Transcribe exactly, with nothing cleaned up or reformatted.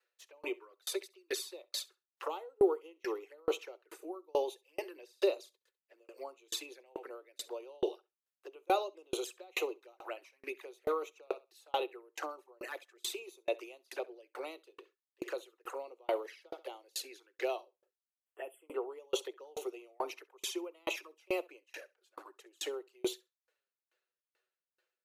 Stony Brook sixteen to six. Prior to her injury, Harris chucked four goals and an assist in the Orange's season opener against Loyola. The development is especially gut-wrenching because Harris Chuck decided to return for an extra season that the N C double A granted because of the coronavirus shutdown a season ago. That seemed a realistic goal for the Orange to pursue a national championship as number two Syracuse